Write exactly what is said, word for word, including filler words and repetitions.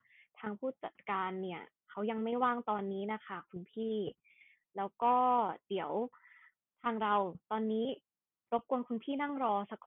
ทางผู้จัดการเนี่ยเขายังไม่ว่างตอนนี้นะคะคุณพี่แล้วก็เดี๋ยวทางเราตอนนี้รบกวนคุณพี่นั่งรอสัก